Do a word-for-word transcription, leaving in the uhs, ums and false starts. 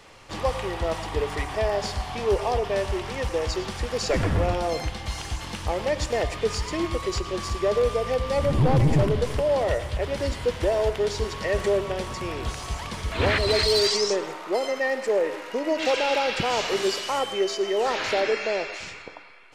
Lucky enough to get a free pass, he will automatically be advancing to the second round. Our next match pits two participants together that have never fought each other before, and it is Videl versus Android nineteen. One a regular human, one an android. Who will come out on top in this obviously lopsided match?